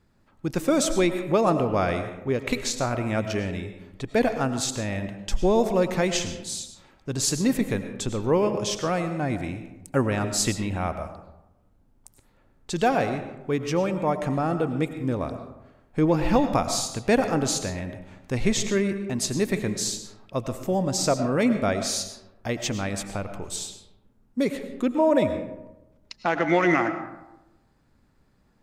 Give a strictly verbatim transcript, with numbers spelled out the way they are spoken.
With the first week well underway, we are kick-starting our journey to better understand twelve locations that are significant to the Royal Australian Navy around Sydney Harbour. Today, we're joined by Commander Mick Miller, who will help us to better understand the history and significance of the former submarine base H M A S Platypus. Mick, good morning. Uh, good morning, Mark.